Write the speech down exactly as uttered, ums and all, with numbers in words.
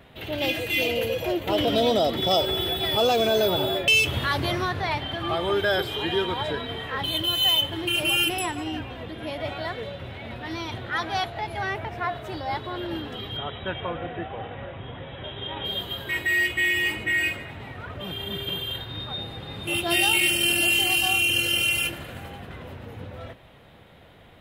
চলে এসেছে আচ্ছা নেবো না থাক ভালো লাগবে না লাগবে না আগের মতো একদম পাগল ড্যাশ ভিডিও করছে আগের মতো একদমই টেস্ট নেই আমি একটু খেয়ে দেখলাম মানে আগে একটা কেমন একটা স্বাদ ছিল এখন কাস্টার্ড পাউডার দিয়ে করে চলো